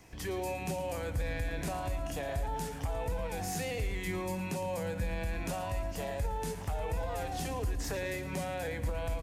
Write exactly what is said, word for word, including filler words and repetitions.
Do more than I can. I wanna see you more than I can. I want you to take my breath.